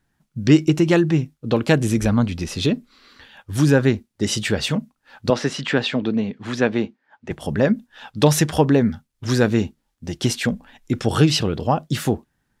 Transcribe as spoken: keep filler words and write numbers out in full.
B est égal B. Dans le cadre des examens du D C G, vous avez des situations. Dans ces situations données, vous avez des problèmes. Dans ces problèmes, vous avez des questions. Et pour réussir le droit, il faut